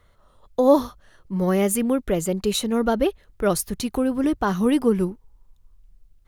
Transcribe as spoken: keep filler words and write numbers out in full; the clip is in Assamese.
অহ! মই আজি মোৰ প্ৰেজেণ্টেশ্যনৰ বাবে প্ৰস্তুতি কৰিবলৈ পাহৰি গ'লো।